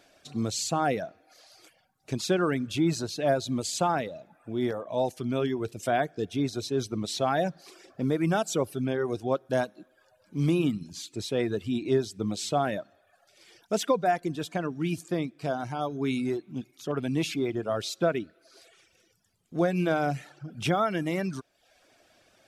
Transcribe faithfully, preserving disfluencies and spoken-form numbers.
Messiah. Considering Jesus as Messiah, we are all familiar with the fact that Jesus is the Messiah, and maybe not so familiar with what that means to say that he is the Messiah. Let's go back and just kind of rethink uh, how we sort of initiated our study. When uh, John and Andrew